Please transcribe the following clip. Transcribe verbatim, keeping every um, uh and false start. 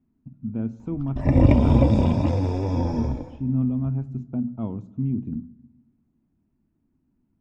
There's so much more time. She no longer has to spend hours commuting.